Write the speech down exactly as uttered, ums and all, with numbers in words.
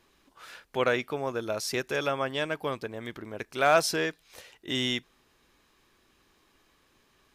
por ahí como de las siete de la mañana cuando tenía mi primer clase y